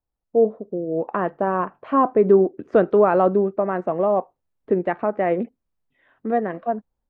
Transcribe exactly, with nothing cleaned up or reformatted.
โอ้โหอาจจะถ้าไปดูส่วนตัวเราดูประมาณสองรอบถึงจะเข้าใจมันเป็นหนังค่อน